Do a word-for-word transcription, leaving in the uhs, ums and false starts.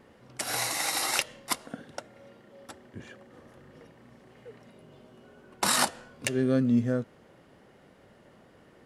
これがにひゃく